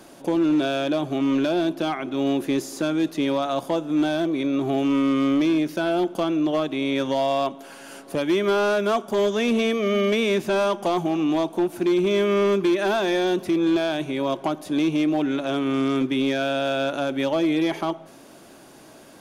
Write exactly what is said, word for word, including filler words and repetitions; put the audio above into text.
قلنا لهم لا تعدوا في السبت وأخذنا منهم ميثاقا غليظا فبما نقضهم ميثاقهم وكفرهم بآيات الله وقتلهم الأنبياء بغير حق